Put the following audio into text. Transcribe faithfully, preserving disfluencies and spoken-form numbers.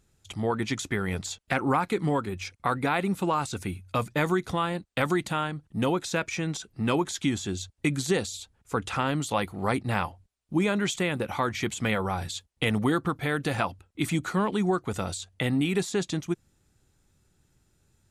mortgage experience. At Rocket Mortgage, our guiding philosophy of every client, every time, no exceptions, no excuses, exists for times like right now. We understand that hardships may arise, and we're prepared to help. If you currently work with us and need assistance with